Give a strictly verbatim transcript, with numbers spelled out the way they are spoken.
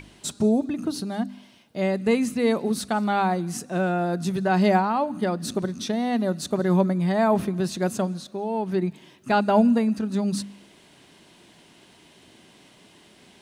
públicos, né? É, desde os canais uh, de vida real, que é o Discovery Channel, o Discovery Home and Health, Investigação Discovery, cada um dentro de um